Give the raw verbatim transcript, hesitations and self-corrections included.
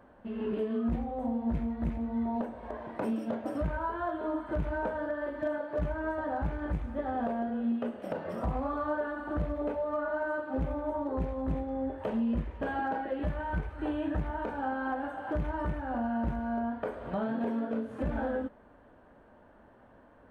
ilmu, ingat selalu kerja keras dari orang tuamu, kita yang diharapkan meneruskan.